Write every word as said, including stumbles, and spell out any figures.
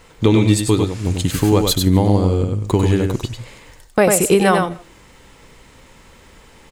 dont nous disposons. Donc il faut absolument euh, corriger la copie. Ouais, c'est énorme.